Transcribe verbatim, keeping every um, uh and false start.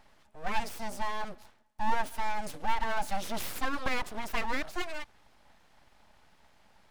racism, orphans, widows. There's just so much. We say, we're upset.